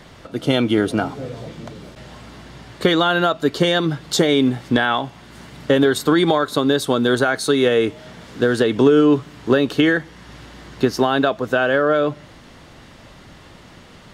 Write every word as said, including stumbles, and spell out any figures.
the cam gears now. Okay, lining up the cam chain now, and there's three marks on this one. There's actually a there's a blue link here, gets lined up with that arrow.